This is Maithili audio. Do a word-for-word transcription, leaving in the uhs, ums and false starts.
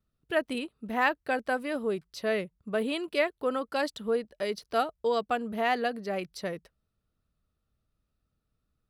प्रति भायक कर्तव्य होइत छै, बहिनकेँ कोनो कष्ट होइत अछि तँ ओ अपन भाय लग जाइत छथि।